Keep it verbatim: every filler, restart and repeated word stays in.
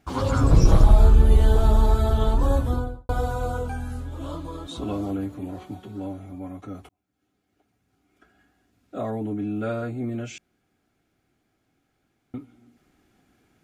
السلام عليكم ورحمة الله وبركاته. أعوذ بالله من الشيطان